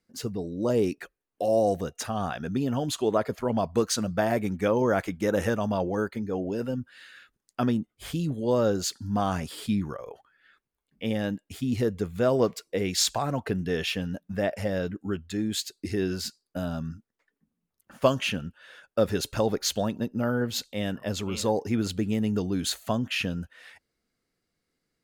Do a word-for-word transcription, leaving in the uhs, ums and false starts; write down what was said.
to the lake all the time. And being homeschooled, I could throw my books in a bag and go, or I could get ahead on my work and go with him. I mean, he was my hero. And he had developed a spinal condition that had reduced his um, function of his pelvic splanchnic nerves. And as a result, he was beginning to lose function